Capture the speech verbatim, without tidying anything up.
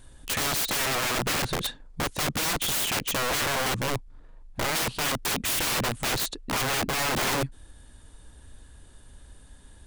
Trails stand around about it, with their branches stretching right on level, and making a deep shade of rest in late Monday.